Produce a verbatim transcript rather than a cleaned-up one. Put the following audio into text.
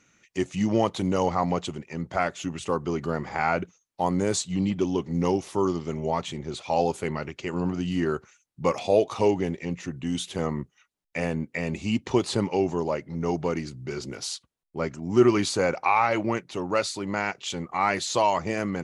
If you want to know how much of an impact superstar Billy Graham had on this, you need to look no further than watching his Hall of Fame. I can't remember the year, but Hulk Hogan introduced him, and and he puts him over like nobody's business. Like literally said, I went to a wrestling match and I saw him and